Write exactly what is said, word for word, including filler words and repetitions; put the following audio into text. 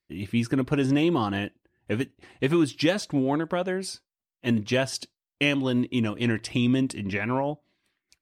if he's going to put his name on it, if it if it was just Warner Brothers and just Amblin, you know, Entertainment in general,